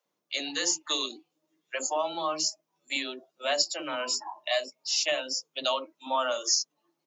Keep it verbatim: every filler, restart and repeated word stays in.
In this school, reformers viewed Westerners as shells without morals.